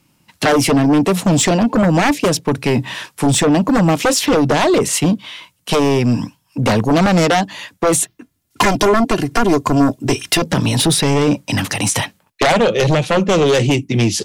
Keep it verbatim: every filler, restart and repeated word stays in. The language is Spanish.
Tradicionalmente funcionan como mafias, porque funcionan como mafias feudales, ¿sí? Que de alguna manera, pues, controlan territorio, como de hecho también sucede en Afganistán. Claro, es la falta de legitimiz-